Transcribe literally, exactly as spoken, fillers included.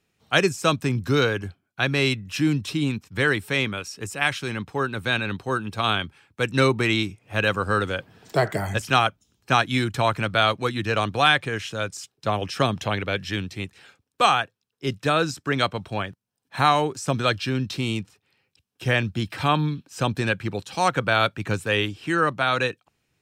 I did something good. I made Juneteenth very famous. It's actually an important event, an important time, but nobody had ever heard of it. That guy. That's not not you talking about what you did on Blackish. That's Donald Trump talking about Juneteenth. But it does bring up a point, how something like Juneteenth can become something that people talk about because they hear about it